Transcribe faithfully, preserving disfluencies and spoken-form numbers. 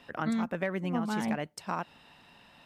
On mm. top of everything oh else, my. she's got a top